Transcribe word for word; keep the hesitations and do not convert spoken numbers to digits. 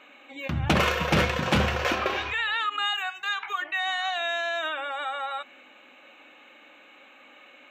மறந்து போட்ட